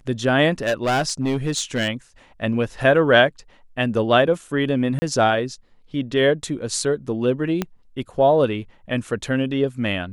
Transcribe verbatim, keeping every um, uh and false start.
The giant at last knew his strength, and with head erect and the light of freedom in his eyes, he dared to assert the liberty, equality, and fraternity of man.